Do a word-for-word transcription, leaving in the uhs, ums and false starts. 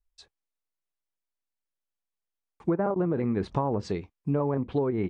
Without limiting this policy, no employee